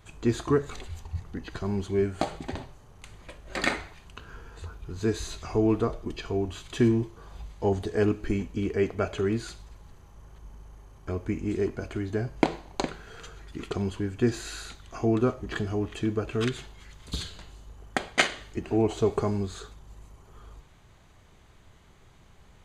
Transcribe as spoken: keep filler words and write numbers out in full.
disc grip, which comes with this holder which holds two of the L P E eight batteries. L P E eight batteries there. It comes with this holder which can hold two batteries. It also comes